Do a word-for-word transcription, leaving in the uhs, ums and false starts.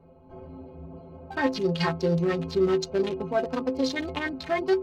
Our team captain drank too much the night before the competition and turned a